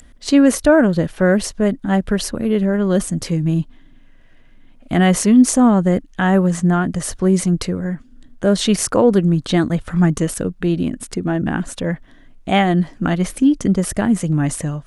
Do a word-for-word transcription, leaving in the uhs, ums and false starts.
She was startled at first, but I persuaded her to listen to me, and I soon saw that I was not displeasing to her, though she scolded me gently for my disobedience to my master, and my deceit in disguising myself.